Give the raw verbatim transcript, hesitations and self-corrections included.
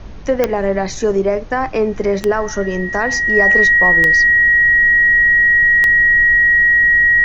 Tracta de la relació directa entre eslaus orientals i altres pobles.